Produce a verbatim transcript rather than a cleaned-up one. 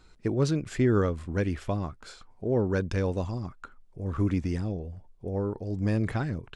It wasn't fear of Reddy Fox, or Redtail the Hawk, or Hooty the Owl, or Old Man Coyote.